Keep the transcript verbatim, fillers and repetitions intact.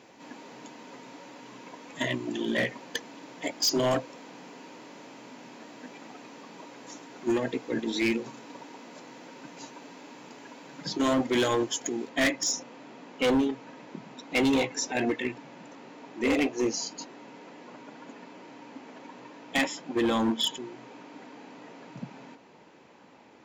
and let x naught not equal to zero. X naught belongs to x, any any x arbitrary. There exists f belongs to